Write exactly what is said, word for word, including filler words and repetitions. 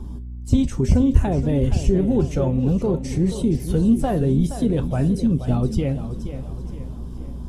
基础生态位是物种能够持续存在的一系列环境条件。